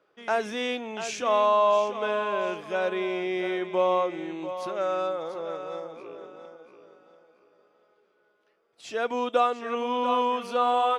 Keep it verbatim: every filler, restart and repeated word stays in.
از این شام غریبان تر. چه بود آن روزان